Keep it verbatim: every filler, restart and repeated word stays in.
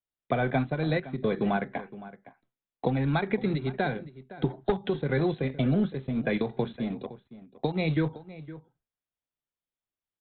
para alcanzar el éxito de tu marca. Con el marketing digital, tus costos se reducen en un sesenta y dos por ciento. Con ello,